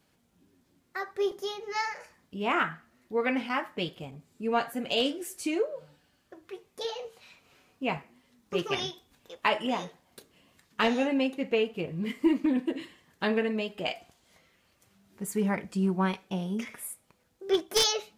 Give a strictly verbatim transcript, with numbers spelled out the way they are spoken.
A bacon? Yeah, we're going to have bacon. You want some eggs too? Bacon? Yeah, bacon. bacon. I, yeah, I'm going to make the bacon. I'm going to make it. But sweetheart, do you want eggs? Bacon.